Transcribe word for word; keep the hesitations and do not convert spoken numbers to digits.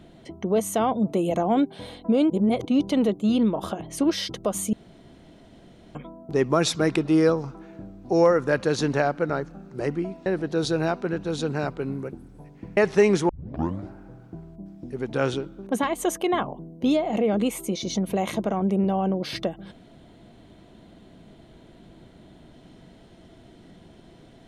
Die U S A und der Iran müssen einen bedeutenden Deal machen, sonst passiert. They must make a deal, or if that doesn't happen, I maybe. If it doesn't happen, it doesn't happen. But things will. If it doesn't. Was heisst das genau? Wie realistisch ist ein Flächenbrand im Nahen Osten?